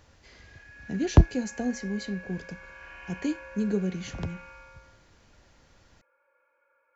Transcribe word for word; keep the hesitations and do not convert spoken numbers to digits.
На вешалке осталось восемь курток, а ты не говоришь мне.